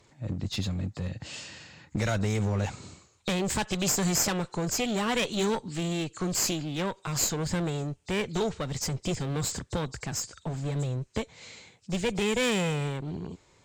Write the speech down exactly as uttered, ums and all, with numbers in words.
è decisamente gradevole. E infatti, visto che siamo a consigliare, io vi consiglio assolutamente, dopo aver sentito il nostro podcast ovviamente, di vedere